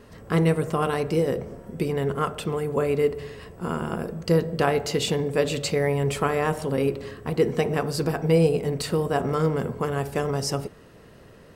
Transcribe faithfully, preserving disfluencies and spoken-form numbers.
I never thought I did. Being an optimally weighted uh, dietitian, vegetarian, triathlete, I didn't think that was about me until that moment when I found myself